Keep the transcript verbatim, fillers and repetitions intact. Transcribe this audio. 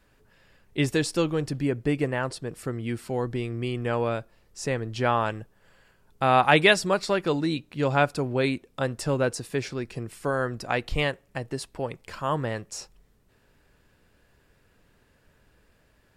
Is there still going to be a big announcement from you four, being me, Noah, Sam, and John? Uh, I guess much like a leak, you'll have to wait until that's officially confirmed. I can't, at this point, comment.